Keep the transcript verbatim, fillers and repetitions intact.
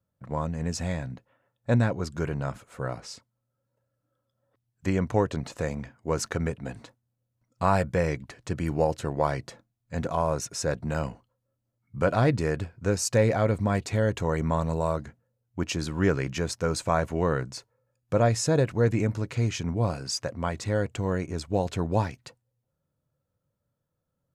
one in his hand, and that was good enough for us. The important thing was commitment. I begged to be Walter White, and Oz said no. But I did the stay out of my territory monologue, which is really just those five words, but I said it where the implication was that my territory is Walter White.